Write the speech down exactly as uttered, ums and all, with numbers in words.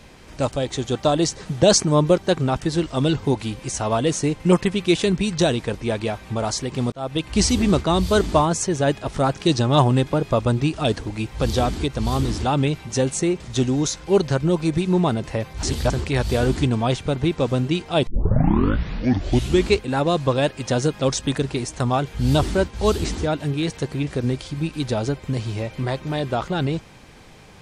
दफा एक सौ चौतालीस दस नवंबर तक नाफिजुल अमल होगी। इस हवाले से नोटिफिकेशन भी जारी कर दिया गया। मरासले के मुताबिक किसी भी मकाम पर पाँच से ज्यादा अफराद के जमा होने पर पाबंदी आयद होगी। पंजाब के तमाम इजला में जलसे, जुलूस और धरनों की भी मुमानत है। के हथियारों की नुमाइश पर भी पाबंदी आयद और खुतबे के अलावा बगैर इजाजत लाउड स्पीकर के इस्तेमाल, नफरत और इश्तियाल अंगेज तकरीर करने की भी इजाजत नहीं है। महकमा दाखिला ने